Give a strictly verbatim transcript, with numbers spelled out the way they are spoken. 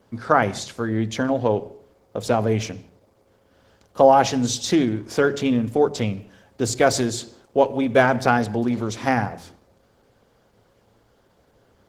in Christ for your eternal hope of salvation. Colossians two, thirteen and fourteen discusses what we baptized believers have.